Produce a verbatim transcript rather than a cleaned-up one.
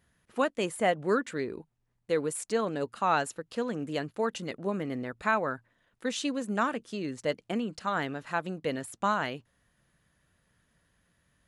If what they said were true, there was still no cause for killing the unfortunate woman in their power, for she was not accused at any time of having been a spy.